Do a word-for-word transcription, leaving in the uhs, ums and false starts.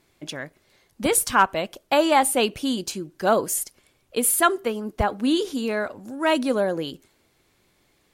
This topic, ASAP to ghost, is something that we hear regularly.